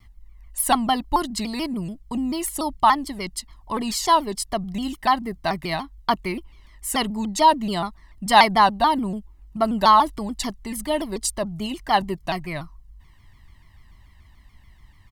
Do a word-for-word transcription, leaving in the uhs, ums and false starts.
ਸੰਬਲਪੁਰ ਜ਼ਿਲ੍ਹੇ ਨੂੰ ਉੱਨੀ ਸੌ ਪੰਜ ਵਿੱਚ ਓਡੀਸ਼ਾ ਵਿੱਚ ਤਬਦੀਲ ਕਰ ਦਿੱਤਾ ਗਿਆ ਅਤੇ ਸਰਗੁਜਾ ਦੀਆਂ ਜਾਇਦਾਦਾਂ ਨੂੰ ਬੰਗਾਲ ਤੋਂ ਛੱਤੀਸਗੜ੍ਹ ਵਿੱਚ ਤਬਦੀਲ ਕਰ ਦਿੱਤਾ ਗਿਆ।